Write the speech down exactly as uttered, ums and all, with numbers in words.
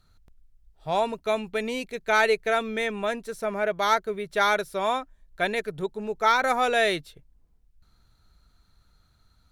हम कम्पनीक कार्यक्रममे मञ्च सम्हारबाक विचारसँ कनेक धुकमुका रहल अछि।